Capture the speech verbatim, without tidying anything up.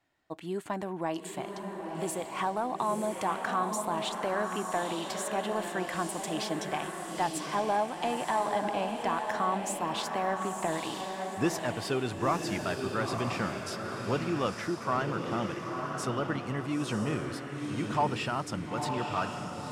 Help you find the right fit. Visit helloalma.com slash therapy thirty to schedule a free consultation today. That's helloalma.com slash therapy thirty. This episode is brought to you by Progressive Insurance. Whether you love true crime or comedy, celebrity interviews or news, you call the shots on what's in your podcast.